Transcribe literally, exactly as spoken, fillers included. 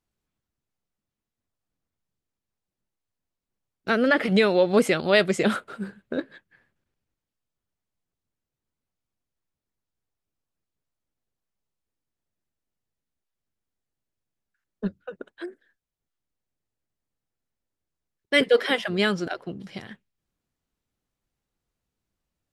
啊，那那肯定我不行，我也不行。那你都看什么样子的恐怖片？